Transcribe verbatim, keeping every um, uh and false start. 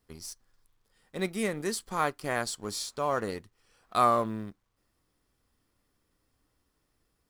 And again, this podcast was started um,